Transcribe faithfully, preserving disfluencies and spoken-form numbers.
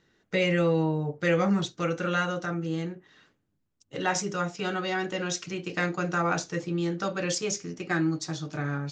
Pero, pero vamos, por otro lado también la situación obviamente no es crítica en cuanto a abastecimiento, pero sí es crítica en muchas otras